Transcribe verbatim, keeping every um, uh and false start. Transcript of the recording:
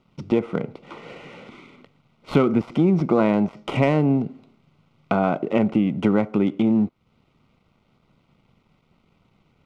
different. So the Skene's glands can uh, empty directly in